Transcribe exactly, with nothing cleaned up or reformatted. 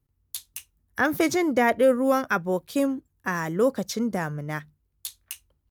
An fi jin daɗin ruwan Abokim a lokacin damina.